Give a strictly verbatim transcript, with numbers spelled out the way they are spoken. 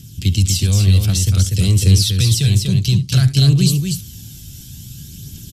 petizioni, le false partenze, le sospensioni, tutti i tratti linguistici